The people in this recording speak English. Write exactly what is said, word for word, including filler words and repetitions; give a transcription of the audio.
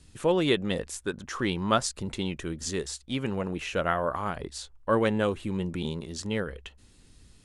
He fully admits that the tree must continue to exist even when we shut our eyes, or when no human being is near it.